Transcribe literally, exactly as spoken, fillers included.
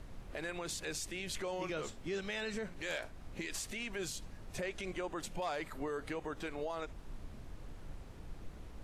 And then when, as Steve's going, he goes, "You the manager?" Yeah. He, Steve is taking Gilbert's bike where Gilbert didn't want it